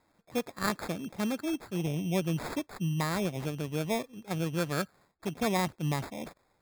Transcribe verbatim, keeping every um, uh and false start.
took action, chemically treating more than six miles of the river of the river to kill off the mussels.